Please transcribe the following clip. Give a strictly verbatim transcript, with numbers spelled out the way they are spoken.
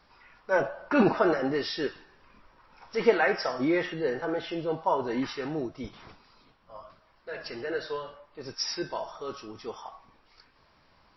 那更困难的是，这些来找耶稣的人，他们心中抱着一些目的啊。那简单的说，就是吃饱喝足就好。